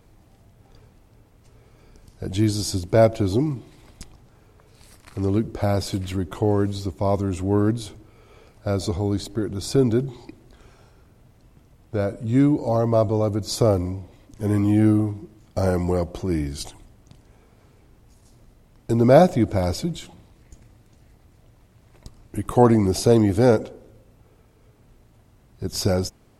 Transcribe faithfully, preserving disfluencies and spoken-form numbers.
At Jesus' baptism, and the Luke passage records the Father's words as the Holy Spirit descended, that you are my beloved Son, and in you I am well pleased. In the Matthew passage, recording the same event, it says,